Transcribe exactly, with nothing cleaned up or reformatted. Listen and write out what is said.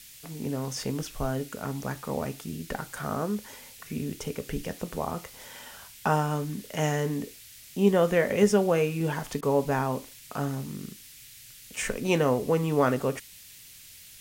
you know, shameless plug, um, black girl wike dot com, if you take a peek at the blog. Um, and, you know, there is a way you have to go about, um, tr- you know, when you want to go tr-